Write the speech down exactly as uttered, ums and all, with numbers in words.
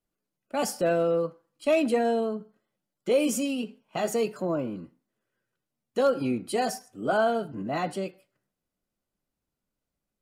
Presto, change-o, Daisy has a coin. Don't you just love magic?